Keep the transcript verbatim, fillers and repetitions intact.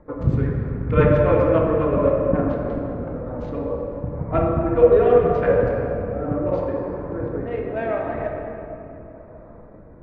See, but I expose a number of other councils and so on. And we've got the architect, and I've lost it. Hey, where are you?